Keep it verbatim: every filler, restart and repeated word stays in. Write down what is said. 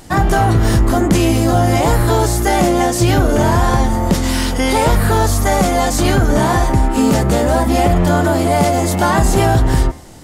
Contigo lejos de la ciudad, lejos de la ciudad, y ya te lo advierto, no iré despacio.